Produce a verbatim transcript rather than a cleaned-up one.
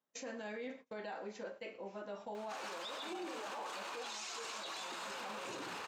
Dictionary product which will take over the whole wide world. The whole market will become